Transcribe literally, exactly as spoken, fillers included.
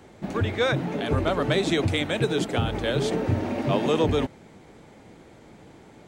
Pretty good. And remember, Mazio came into this contest a little bit